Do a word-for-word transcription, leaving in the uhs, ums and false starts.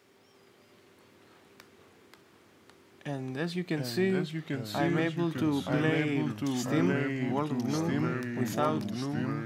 And as you can and see, you can see I'm able to play Steam World of Gnu without